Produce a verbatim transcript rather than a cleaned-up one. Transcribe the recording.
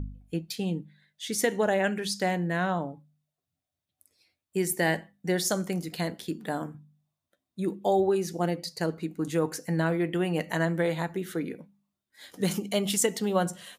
eighteen, she said, what I understand now is that there's some things you can't keep down. You always wanted to tell people jokes and now you're doing it. And I'm very happy for you. And she said to me once,